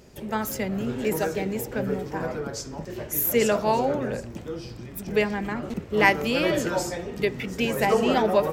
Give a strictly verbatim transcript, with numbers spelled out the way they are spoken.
subventionner les organismes communautaires. C'est le rôle du gouvernement. La Ville, depuis des années, on va